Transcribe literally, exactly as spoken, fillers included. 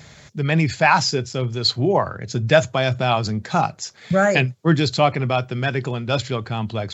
the many facets of this war. It's a death by a thousand cuts. Right. And we're just talking about the medical industrial complex.